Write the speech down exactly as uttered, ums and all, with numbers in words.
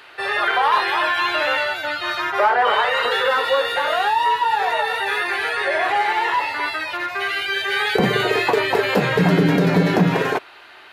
अरे भाई खुशरा बोलता रे